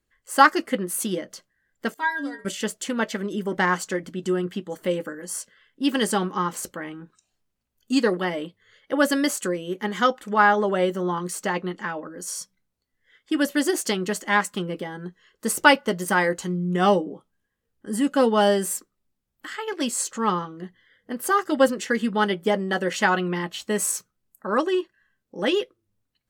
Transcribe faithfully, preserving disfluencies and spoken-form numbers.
Sokka couldn't see it. The Fire Lord was just too much of an evil bastard to be doing people favors, even his own offspring. Either way, it was a mystery and helped while away the long stagnant hours. He was resisting just asking again, despite the desire to know. Zuko was highly strung, and Sokka wasn't sure he wanted yet another shouting match this early? Late?